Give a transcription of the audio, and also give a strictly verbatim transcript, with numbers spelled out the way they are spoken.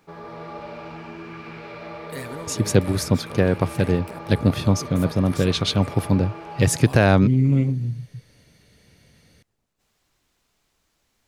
Si ça booste en tout cas parfois les, la confiance qu'on a besoin d'un peu aller chercher en profondeur. Est-ce que tu as...